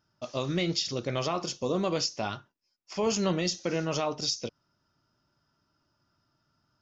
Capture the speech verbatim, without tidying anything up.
Almenys la que nosaltres podem abastar, fos només per a nosaltres tres.